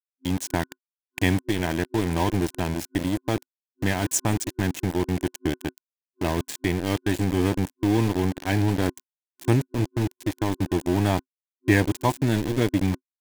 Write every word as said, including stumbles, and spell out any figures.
Dienstag. Kämpfe in Aleppo im Norden des Landes geliefert. Mehr als zwanzig Menschen wurden getötet. Laut den örtlichen Behörden flohen rund hundertfünfundfünfzigtausend Bewohner der betroffenen überwiegend